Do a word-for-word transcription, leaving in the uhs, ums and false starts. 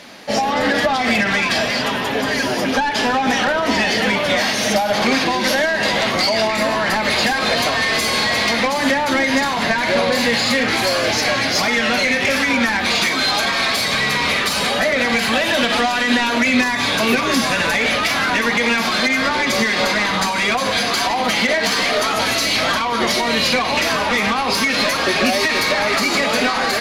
Farm to riding arena. In fact, we're on the grounds this weekend. Got a booth over there. We'll go on over and have a chat with them. We're going down right now back to Linda's shoot. While you're looking at the Remax shoot. Hey, there was Linda that brought in that Remax balloon tonight. They were giving out free rides here at the Ram Rodeo. All the kids, an hour before the show. Okay, Miles Houston, he, he gets an hour.